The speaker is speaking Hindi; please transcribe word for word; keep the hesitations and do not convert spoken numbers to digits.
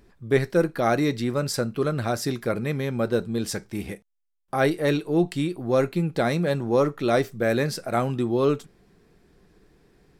बेहतर कार्य जीवन संतुलन हासिल करने में मदद मिल सकती है। आई एल ओ की working time and work life balance around the world